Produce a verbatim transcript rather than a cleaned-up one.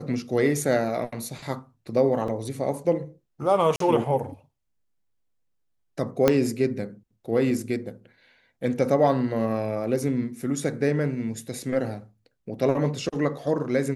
مش كويسة، أنصحك تدور على وظيفة أفضل. لا انا شغلي و... حر. طب كويس جدا، كويس جدا. أنت طبعا آه، لازم فلوسك دايما مستثمرها، وطالما أنت شغلك حر لازم